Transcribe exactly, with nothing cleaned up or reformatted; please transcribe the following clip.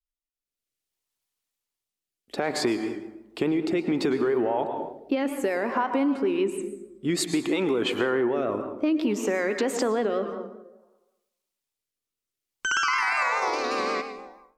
Taxi, can you take me to the Great Wall? Yes, sir. Hop in, please. You speak English very well. Thank you, sir. Just a little.